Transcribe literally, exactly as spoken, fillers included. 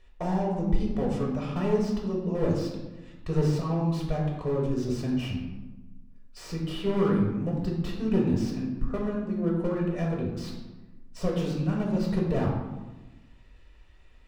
all the people from the highest to the lowest, to the solemn spectacle of his ascension, securing multitudinous and permanently recorded evidence, such as none of us could doubt.